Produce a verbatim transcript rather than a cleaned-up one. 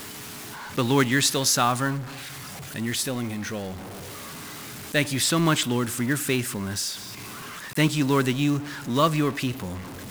But Lord, you're still sovereign and you're still in control. Thank you so much, Lord, for your faithfulness. Thank you, Lord, that you love your people